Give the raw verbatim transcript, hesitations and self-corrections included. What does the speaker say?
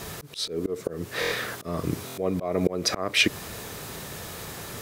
So go from um, one bottom, one top.